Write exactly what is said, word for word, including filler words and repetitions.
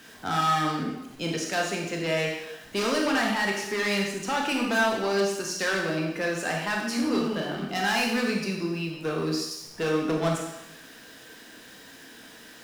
um, in discussing today. The only one I had experience in talking about was the Sterling, because I have two of them, and I really do believe those, the, the ones